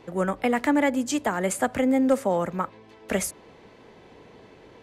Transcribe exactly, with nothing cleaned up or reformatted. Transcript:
seguono e la camera digitale sta prendendo forma. Presto